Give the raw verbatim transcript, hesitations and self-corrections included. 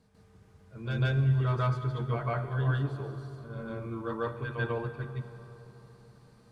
And then, and then you would ask us to go back to our easels and replicate all the techniques